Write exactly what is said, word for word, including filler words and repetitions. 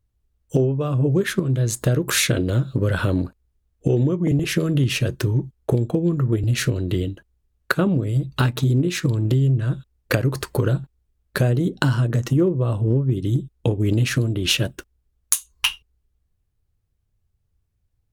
Obubaaho bw'eshonda zitarikushushana buri hamwe. Obumwe bwine eshonda ishatu kwonka obundi bwine eshonda ina. Kamwe akiine eshonda ina karikutukura kari ahagati y'obubaaho bubiri obwine eshonda ishatu.